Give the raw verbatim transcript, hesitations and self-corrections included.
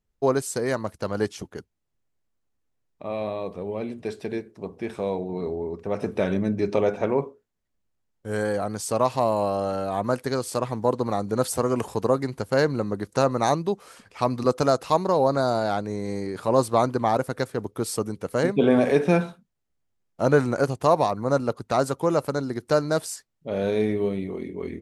هو لسه ايه ما اكتملتش وكده. اه، طب وهل انت اشتريت بطيخة و- واتبعت التعليمات دي طلعت حلوة؟ إيه يعني الصراحة، عملت كده الصراحة برضه من عند نفس راجل الخضراج، انت فاهم، لما جبتها من عنده الحمد لله طلعت حمرا، وانا يعني خلاص بقى عندي معرفة كافية بالقصة دي، انت انت فاهم. اللي نقيتها؟ انا اللي نقيتها طبعا، ما انا اللي كنت عايز اكلها، فانا اللي جبتها لنفسي. ايوه ايوه ايوه ايوه.